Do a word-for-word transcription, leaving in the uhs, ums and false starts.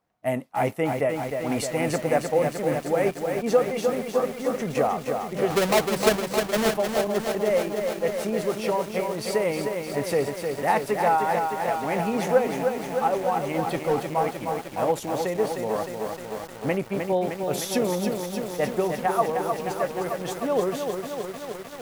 And I think that, I think that when he stands up at that podium that way, he's auditioning for a future job. Because there might be some N F L owner today that sees what Sean Payton is saying and says, that's a guy that when he's ready, I want him to coach my team. I also want to say this, Laura. Many people assume that Bill Cowher, when he stepped away from the Steelers,